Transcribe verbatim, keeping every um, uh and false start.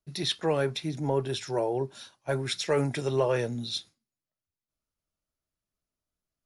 As he described his modest role, I was thrown to the lions.